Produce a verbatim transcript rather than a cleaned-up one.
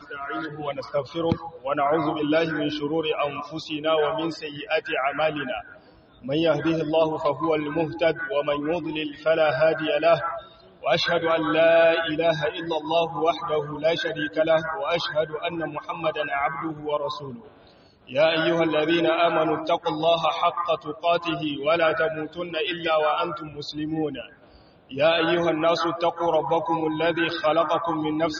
نستعينه ونستغفره ونعوذ بالله من شرور أنفسنا ومن سيئات أعمالنا من يهده الله فهو المهتد ومن يضلل فلا هادي له وأشهد أن لا إله إلا الله وحده لا شريك له وأشهد أن محمدا عبده ورسوله يا أيها الذين آمنوا اتقوا الله حق تقاته ولا تموتن إلا وأنتم مسلمون يا أيها الناس اتقوا ربكم الذي خلقكم من نفس